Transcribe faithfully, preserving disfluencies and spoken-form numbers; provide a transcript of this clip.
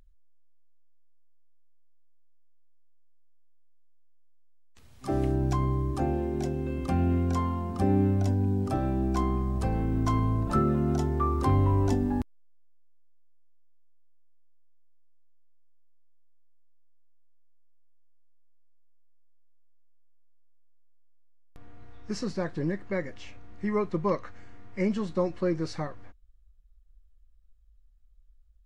This is Doctor Nick Begich. He wrote the book, Angels Don't Play This Harp.